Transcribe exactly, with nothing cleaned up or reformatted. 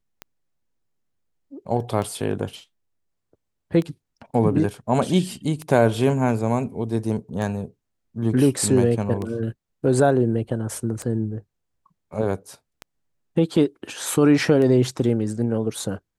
O tarz şeyler Peki di- olabilir. Ama ilk ilk tercihim her zaman o dediğim yani lüks bir lüks bir mekan mekan. olur. Evet. Özel bir mekan aslında senin de. Evet. Peki şu soruyu şöyle değiştireyim iznin olursa.